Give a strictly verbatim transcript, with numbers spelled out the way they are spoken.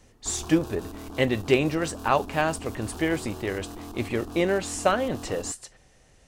stupid and a dangerous outcast or conspiracy theorist if your inner scientist